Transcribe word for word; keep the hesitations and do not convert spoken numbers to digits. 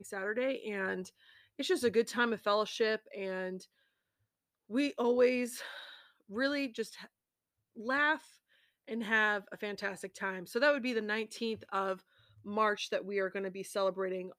Saturday, and it's just a good time of fellowship, and we always really just laugh and have a fantastic time. So that would be the nineteenth of March that we are going to be celebrating